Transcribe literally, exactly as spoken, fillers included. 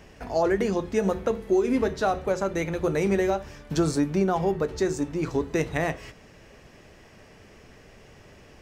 Already होती है, मतलब कोई भी बच्चा आपको ऐसा देखने को नहीं मिलेगा जो जिद्दी ना हो। बच्चे जिद्दी होते हैं।